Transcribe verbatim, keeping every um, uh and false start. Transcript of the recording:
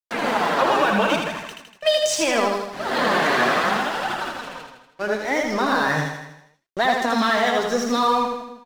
I want my money back. Me too. But it ain't mine. Last time I had was this long.